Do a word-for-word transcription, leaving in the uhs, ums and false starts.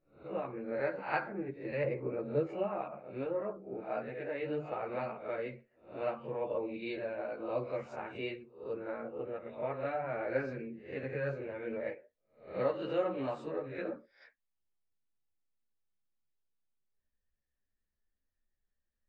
نطلع من المدرسة حتى من ابتدائي كنا بنطلع نهرب وبعد كده ايه نطلع على الملعب بقى ايه نلعب تراب أو نجيلة نأجر ساعتين. كنا كنا في الحوار ده لازم كده كده لازم نعمله يعني. جربت تهرب من العصفور قبل كده؟